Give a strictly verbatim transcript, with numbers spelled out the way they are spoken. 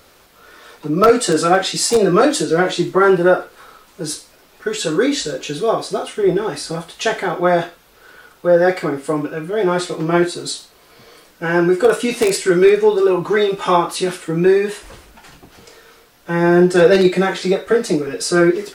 The motors, I've actually seen the motors are actually branded up as Prusa Research as well, so that's really nice. So I'll have to check out where where they're coming from, but they're very nice little motors. And we've got a few things to remove, all the little green parts you have to remove, and uh, then you can actually get printing with it. So it's